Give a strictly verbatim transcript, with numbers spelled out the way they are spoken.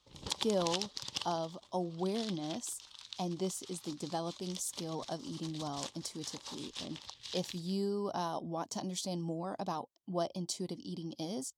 skill of awareness, and this is the developing skill of eating well intuitively. And if you uh, want to understand more about what intuitive eating is,